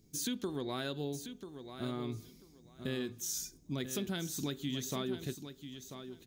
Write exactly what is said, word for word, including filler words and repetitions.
super reliable. Super reliable. Um, super reliable. It's like it's sometimes, like you just like saw, you'll catch like you just saw, you'll.